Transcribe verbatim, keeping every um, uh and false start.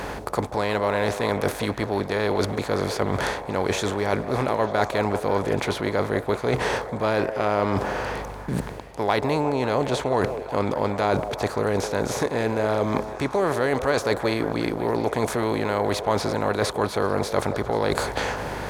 complain about anything, and the few people we did, it was because of some, you know, issues we had on our back end with all of the interest we got very quickly. But um, Lightning, you know, just worked on, on that particular instance, and um, people were very impressed. Like we, we, we were looking through, you know, responses in our Discord server and stuff, and people were like,